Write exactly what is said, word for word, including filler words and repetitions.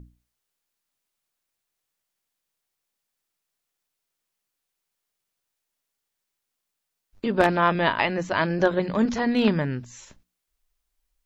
Übernahme eines anderen Unternehmens.